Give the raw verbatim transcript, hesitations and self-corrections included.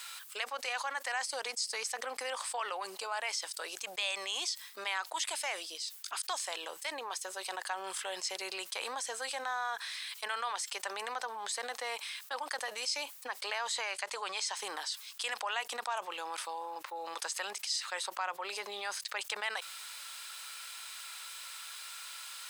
Βλέπω ότι έχω ένα τεράστιο reach στο Instagram και δεν έχω following και μου αρέσει αυτό. Γιατί μπαίνεις, με ακούς και φεύγεις. Αυτό θέλω. Δεν είμαστε εδώ για να κάνουμε influencer ηλίκια. Είμαστε εδώ για να ενωνόμαστε. Και τα μηνύματα που μου στέλνετε με έχουν καταντήσει να κλαίω σε κάτι γωνιές της Αθήνας. Και είναι πολλά και είναι πάρα πολύ όμορφο που μου τα στέλνετε και σας ευχαριστώ πάρα πολύ γιατί νιώθω ότι υπάρχει και εμένα.